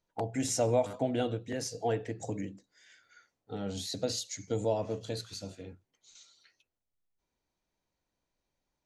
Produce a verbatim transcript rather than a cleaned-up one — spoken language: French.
en plus savoir combien de pièces ont été produites. Euh, je ne sais pas si tu peux voir à peu près ce que ça fait.